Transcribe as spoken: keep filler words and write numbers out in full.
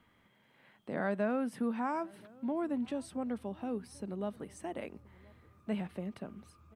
There are those who have more than just wonderful hosts and a lovely setting. They have phantoms.